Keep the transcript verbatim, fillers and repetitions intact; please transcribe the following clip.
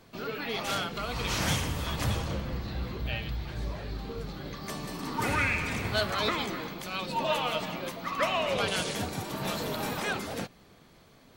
They're pretty, uh, probably could have maybe. Is that rising? No, I was go!